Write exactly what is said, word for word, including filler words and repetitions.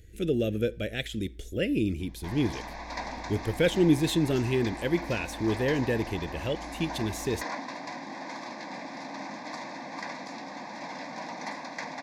for the love of it by actually playing heaps of music. With professional musicians on hand in every class who are there and dedicated to help, teach, and assist,